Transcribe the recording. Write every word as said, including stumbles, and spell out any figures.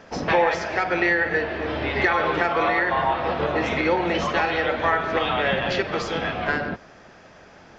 Of course, Cavalier, uh, Gallant Cavalier is the only stallion apart from uh, Chippison and